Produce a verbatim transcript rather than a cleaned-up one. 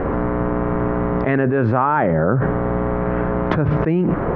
and a desire to think